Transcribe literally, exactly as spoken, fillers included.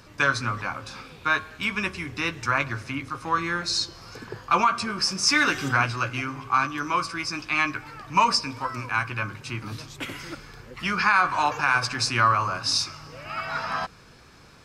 There's no doubt. But even if you did drag your feet for four years, I want to sincerely congratulate you on your most recent and most important academic achievement. You have all passed your C R L S.